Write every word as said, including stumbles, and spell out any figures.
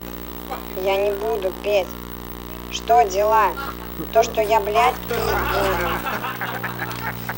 Я не буду петь. Что дела? То, что я, блядь, пить буду.